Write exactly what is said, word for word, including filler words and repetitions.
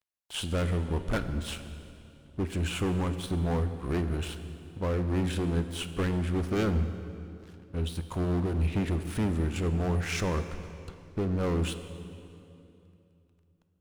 So that of repentance, which is so much the more grievous by reason it springs within, as the cold and heat of fevers are more sharp than those